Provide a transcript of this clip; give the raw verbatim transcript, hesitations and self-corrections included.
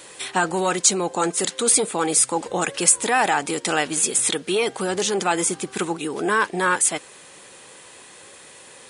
Govorit ćemo o koncertu Simfonijskog orkestra Radio televizije Srbije koji je održan dvadeset prvog juna na Svetom